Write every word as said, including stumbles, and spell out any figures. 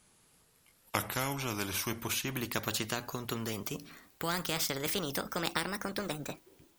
A causa delle sue possibili capacità contundenti, può anche essere definito come arma contundente.